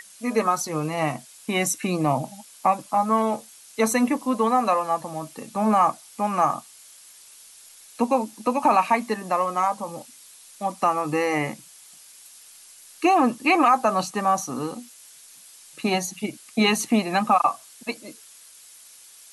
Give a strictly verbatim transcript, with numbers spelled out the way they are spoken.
出てますよね。ピーエスピー の。あ、あの、野戦曲どうなんだろうなと思って。どんな、どんな、どこ、どこから入ってるんだろうなと思ったので、ゲーム、ゲームあったの知ってます？ ピーエスピー、ピーエスピー でなんか、